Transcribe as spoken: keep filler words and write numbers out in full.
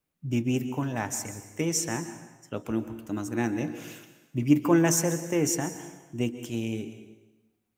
vivir con la certeza, se lo pone un poquito más grande, vivir con la certeza de que